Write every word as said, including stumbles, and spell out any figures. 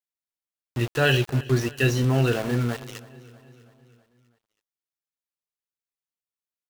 L'étage est composé quasiment de la même manière.